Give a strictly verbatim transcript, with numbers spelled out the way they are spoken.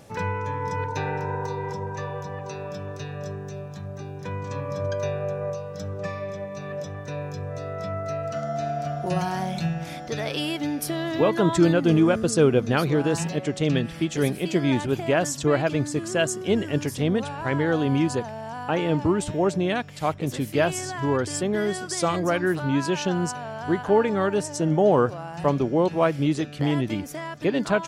Welcome to another new episode of Now Hear This Entertainment, featuring interviews with guests who are having success in entertainment, primarily music. I am Bruce Wozniak, talking to guests who are singers, songwriters, musicians, recording artists, and more from the worldwide music community. Get in touch